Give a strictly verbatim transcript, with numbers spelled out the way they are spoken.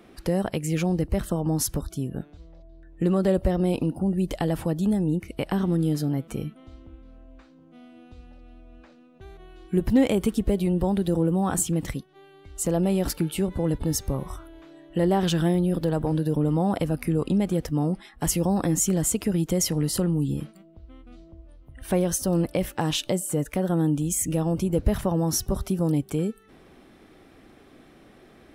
exigeant des performances sportives. Le modèle permet une conduite à la fois dynamique et harmonieuse en été. Le pneu est équipé d'une bande de roulement asymétrique. C'est la meilleure sculpture pour les pneus sport. La large rainure de la bande de roulement évacue l'eau immédiatement, assurant ainsi la sécurité sur le sol mouillé. Firestone F H S Z quatre-vingt-dix garantit des performances sportives en été,